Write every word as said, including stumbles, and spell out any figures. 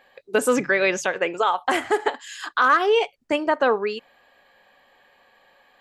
this is a great way to start things off. I think that the reason